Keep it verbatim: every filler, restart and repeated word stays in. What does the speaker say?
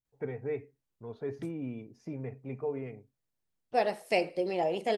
tres D. No sé si, si me explico bien. Perfecto, y mira, viniste